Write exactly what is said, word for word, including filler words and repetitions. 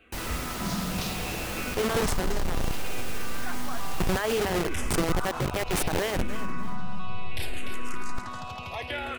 Él no lo sabía. Nadie en la señora tenía que saber.